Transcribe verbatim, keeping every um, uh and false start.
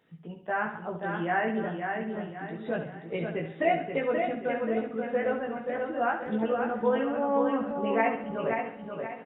distintas autoridades y las instituciones. El tercer, que por ejemplo es de los cruceros de nuestra ciudad, y es algo que no podemos negar y no ver.